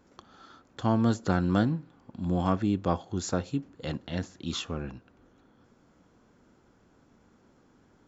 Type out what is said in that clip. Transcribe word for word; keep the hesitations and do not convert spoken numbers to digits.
Thomas Dunman Moulavi Babu Sahib and S Iswaran